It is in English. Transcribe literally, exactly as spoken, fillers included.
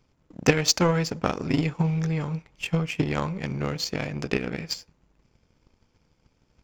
There are stories about Li Hongleong, Cho Chi-yong, and Nur Xia in the database.